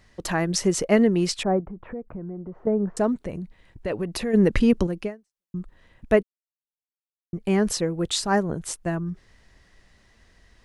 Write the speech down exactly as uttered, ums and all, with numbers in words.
Times his enemies tried to trick him into saying something that would turn the people against him, but an answer which silenced them.